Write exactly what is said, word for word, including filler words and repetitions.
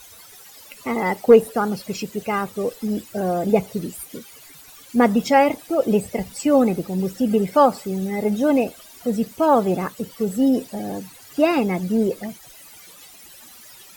Eh, questo hanno specificato i, eh, gli attivisti. Ma di certo l'estrazione di combustibili fossili in una regione così povera e così eh, piena di eh,